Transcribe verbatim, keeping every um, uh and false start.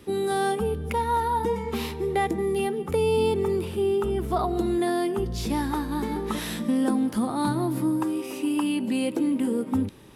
ngợi ca đặt niềm tin hy vọng nơi Cha, lòng thỏa vui khi biết được